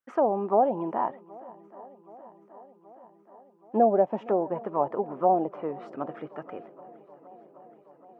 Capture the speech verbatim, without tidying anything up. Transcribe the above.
Som var ingen där. Nora förstod att det var ett ovanligt hus de hade flyttat till.